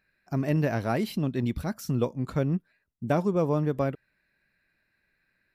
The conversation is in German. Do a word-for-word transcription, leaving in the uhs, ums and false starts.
am Ende erreichen und in die Praxen locken können, darüber wollen wir beide